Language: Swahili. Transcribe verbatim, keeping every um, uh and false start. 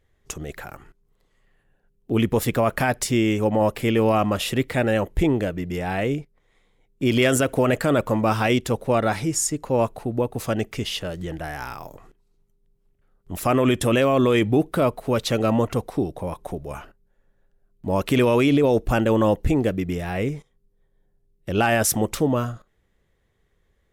tumika. Ulipofika wakati wa mawakili wa mashirika yanayopinga B B I, ilianza kuonekana kwamba haitokuwa rahisi kwa wakubwa kufanikisha ajenda yao. Mfano ulitolewa ulioibuka kuwa changamoto kuu kwa wakubwa. Mawakili wawili wa upande unaopinga B B I, Elias Mutuma